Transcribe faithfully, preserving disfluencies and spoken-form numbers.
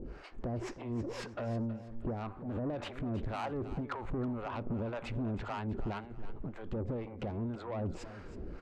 Das ist ähm, ja, ein relativ neutrales Mikrofon oder hat einen relativ neutralen Klang und wird deswegen gerne so als